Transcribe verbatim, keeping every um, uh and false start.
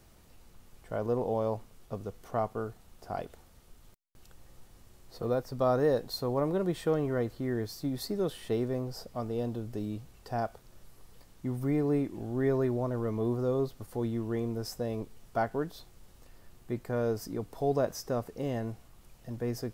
Try a little oil of the proper type. So that's about it. So what I'm going to be showing you right here is, do you see those shavings on the end of the tap? You really, really want to remove those before you ream this thing backwards, because you'll pull that stuff in and basically